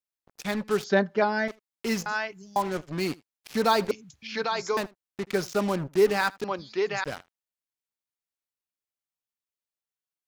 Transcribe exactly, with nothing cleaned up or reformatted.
ten percent guy is wrong of me. Should I go, should I go because someone did have to, someone did have